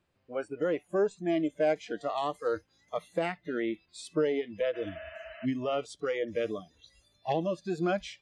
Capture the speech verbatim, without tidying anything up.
was the very first manufacturer to offer a factory spray and bed liner. We love spray and bed liners. Almost as much